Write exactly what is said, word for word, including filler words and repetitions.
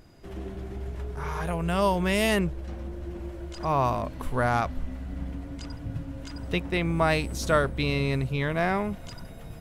I don't know, man. Oh, crap. I think they might start being in here now.